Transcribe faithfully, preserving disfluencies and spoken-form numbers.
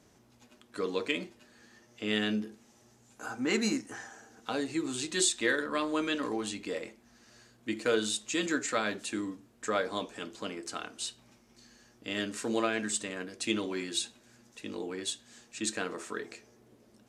good looking, and uh, maybe uh, he was he just scared around women, or was he gay? Because Ginger tried to dry hump him plenty of times, and from what I understand, Tina Louise, Tina Louise, she's kind of a freak.